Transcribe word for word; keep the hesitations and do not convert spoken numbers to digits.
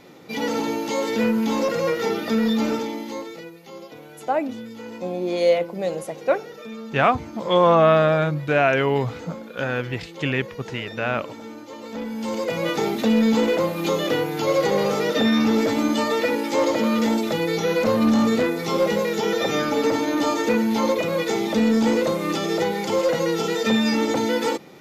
Dag i kommunesektoren. Ja, og det er jo eh, virkelig på tide.